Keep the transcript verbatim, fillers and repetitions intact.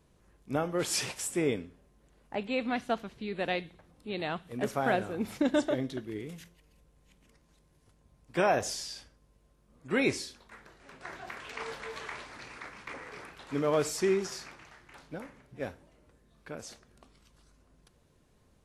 Number sixteen. I gave myself a few that I, you know, in as presents. It's going to be Grèce, Greece. Numéro six. No? Yeah. Grèce.